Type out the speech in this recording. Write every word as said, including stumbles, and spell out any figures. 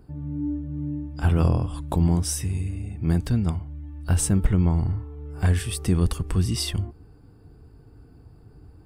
Alors commencez maintenant à simplement ajuster votre position.